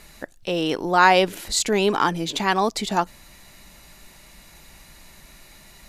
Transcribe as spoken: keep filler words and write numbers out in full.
a live stream on his channel to talk